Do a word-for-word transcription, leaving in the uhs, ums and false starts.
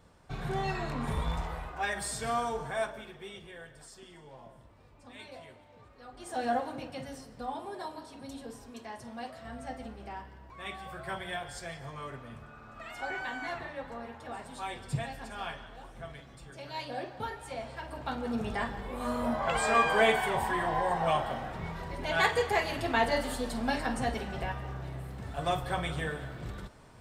I am so happy to be here and to see you all. Thank you. 여기서 여러분 뵙게 돼서 너무 너무 기분이 좋습니다. 정말 감사드립니다. Thank you for coming out and saying hello to me. 저를 만나보려고 이렇게 와주셔서 정말 감사드리고요. 제가 열 번째 한국 방문입니다. I'm so grateful for your warm welcome. 일단 따뜻하게 이렇게 맞아주시니 정말 감사드립니다. I love coming here